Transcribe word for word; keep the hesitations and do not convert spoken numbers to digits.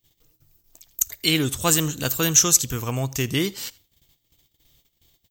Et le troisième, la troisième chose qui peut vraiment t'aider,